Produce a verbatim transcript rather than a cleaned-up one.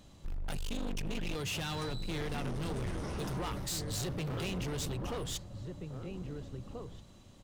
A huge meteor shower appeared out of nowhere, with rocks zipping dangerously close. Zipping dangerously close.